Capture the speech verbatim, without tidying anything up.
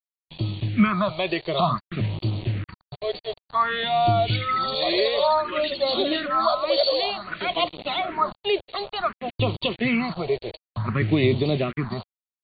मैं मैं मैं देख रहा हूँ। चल चल एक मिनट भाई, कोई एक जना जाके देख।